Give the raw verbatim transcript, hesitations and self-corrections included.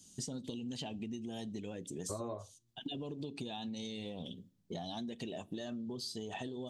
لسه ما اتكلمناش على الجديد لغايه دلوقتي بس. اه. انا برضك يعني، يعني عندك الافلام، بص هي حلوه